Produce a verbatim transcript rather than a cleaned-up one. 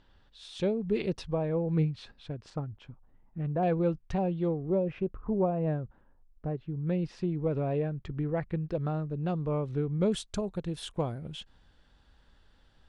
"So be it by all means," said Sancho, "and I will tell your worship who I am, that you may see whether I am to be reckoned among the number of the most talkative squires."